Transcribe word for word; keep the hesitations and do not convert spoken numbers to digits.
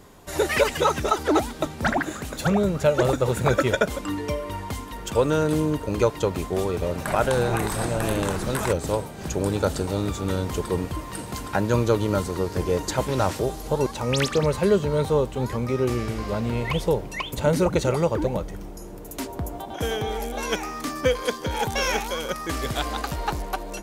저는 잘 맞았다고 생각해요. 저는 공격적이고 이런 빠른 성향의 선수여서 종훈이 같은 선수는 조금 안정적이면서도 되게 차분하고 서로 장점을 살려주면서 좀 경기를 많이 해서 자연스럽게 잘 흘러갔던 것 같아요.